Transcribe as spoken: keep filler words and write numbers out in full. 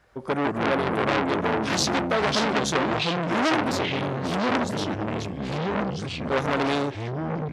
그를 고난에 돌아오게 하시겠다고 하는 것은 하나님께서 또 하나님이